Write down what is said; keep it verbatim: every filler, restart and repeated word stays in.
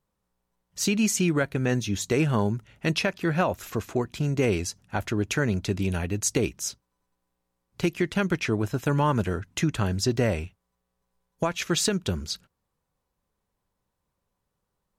C D C recommends you stay home and check your health for fourteen days after returning to the United States. Take your temperature with a thermometer two times a day. Watch for symptoms.